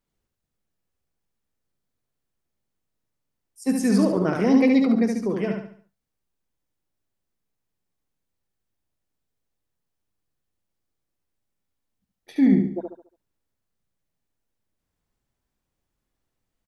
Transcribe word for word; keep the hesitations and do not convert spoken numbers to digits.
Cette saison, on n'a rien gagné comme Classico, rien. Puh.